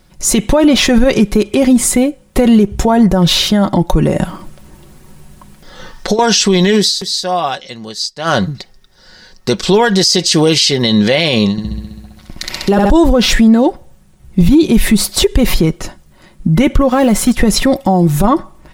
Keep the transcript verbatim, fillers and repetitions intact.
Ses poils et cheveux étaient hérissés, tels les poils d'un chien en colère. Poor Chouinous saw it and was stunned, deplored the situation in vain. La pauvre Chouineau vit et fut stupéfiée, déplora la situation en vain